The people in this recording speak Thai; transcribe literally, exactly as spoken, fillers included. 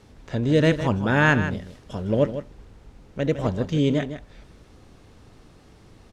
แทนที่จะได้ผ่อนบ้านเนี่ยผ่อนรถไม่ได้ผ่อนสักทีเนี่ย